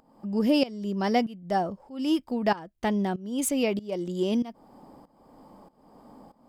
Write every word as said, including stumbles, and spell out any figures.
ಗುಹೆಯಲ್ಲಿ ಮಲಗಿದ್ದ ಹುಲಿ ಕೂಡ ತನ್ನ ಮೀಸೆಯಡಿಯಲ್ಲಿಯೇ ನಕ್ಕು.